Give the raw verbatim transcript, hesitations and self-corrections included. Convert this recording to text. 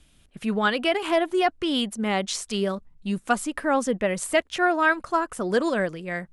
If you want to get ahead of the upbeads, Madge Steele, you fussy curls had better set your alarm clocks a little earlier.